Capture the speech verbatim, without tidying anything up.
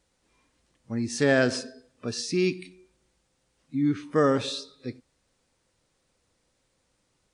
When he says, but seek you first the